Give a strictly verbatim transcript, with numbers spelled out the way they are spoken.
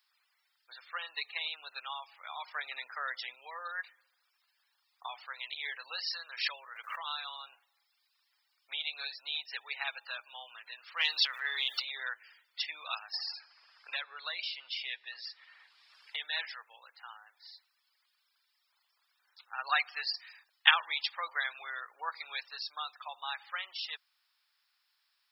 It was a friend that came with an offer, offering an encouraging word, offering an ear to listen, a shoulder to cry on, meeting those needs that we have at that moment. And friends are very dear to us. And that relationship is immeasurable at times. I like this outreach program we're working with this month called My Friendship.